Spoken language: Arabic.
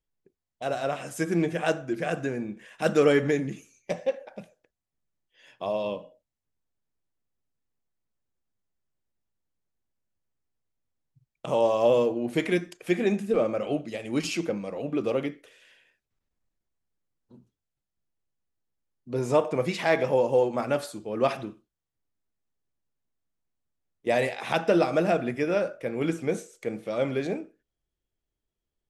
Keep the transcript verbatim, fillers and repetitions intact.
انا انا حسيت ان في حد في حد من حد قريب مني. اه. هو هو وفكره فكره ان انت تبقى مرعوب، يعني وشه كان مرعوب لدرجه. بالظبط، مفيش حاجه، هو هو مع نفسه، هو لوحده. يعني حتى اللي عملها قبل كده كان ويل سميث، كان في ايم ليجند.